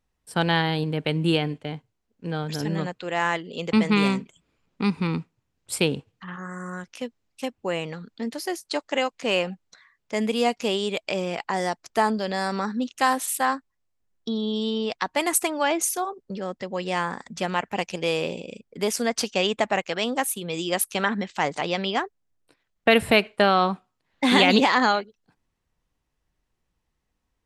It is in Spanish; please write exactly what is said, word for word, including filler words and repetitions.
Zona independiente. No, no, Persona no. natural, Ujú, independiente. ujú, sí. Ah, qué, qué bueno. Entonces yo creo que tendría que ir eh, adaptando nada más mi casa y apenas tengo eso, yo te voy a llamar para que le des una chequeadita para que vengas y me digas qué más me falta. ¿Y amiga? Perfecto. Y ani- Ya,